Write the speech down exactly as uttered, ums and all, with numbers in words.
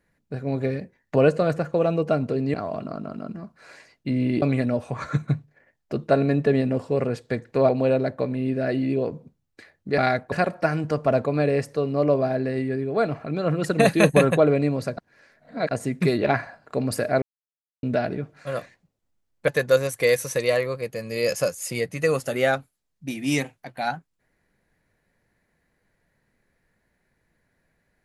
Es como que, por esto me estás cobrando tanto. Y yo, no, no, no, no, no. Y mi enojo, totalmente mi enojo respecto a cómo era la comida. Y digo, ya, dejar tanto para comer esto no lo vale. Y yo digo, bueno, al menos no es el motivo por el cual venimos acá. Así que ya, como sea, algo secundario. Bueno, fíjate entonces que eso sería algo que tendría, o sea, si a ti te gustaría vivir acá,